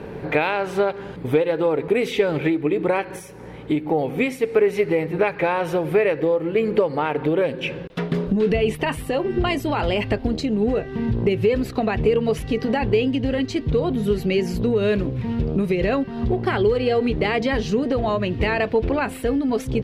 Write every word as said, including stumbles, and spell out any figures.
Casa, o vereador Christian Riboli Bratz, e com o vice-presidente da casa, o vereador Lindomar Durante. Muda a estação, mas o alerta continua. Devemos combater o mosquito da dengue durante todos os meses do ano. No verão, o calor e a umidade ajudam a aumentar a população do mosquito